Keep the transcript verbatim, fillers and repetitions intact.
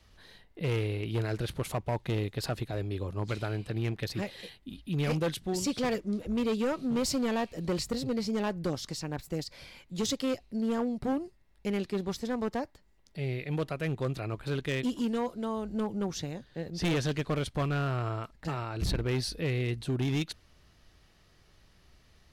Eh, i en altres pues, fa poc que, que s'ha ficat en vigor, no? Per tant enteníem que sí. I, i n'hi ha un dels punts... Sí, clar, mire, jo m'he assenyalat, dels tres m'he assenyalat dos que s'han abstès. Jo sé que n'hi ha un punt en el que vostès han votat? Eh, hem votat en contra, no? Que és el que... I, i no, no, no, no ho sé. Eh? Sí, és el que correspon a, als serveis eh, jurídics